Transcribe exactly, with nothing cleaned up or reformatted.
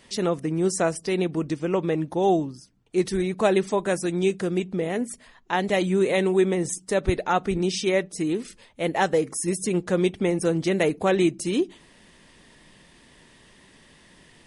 of the new Sustainable Development Goals. It will equally focus on new commitments under U N Women's Step It Up initiative and other existing commitments on gender equality.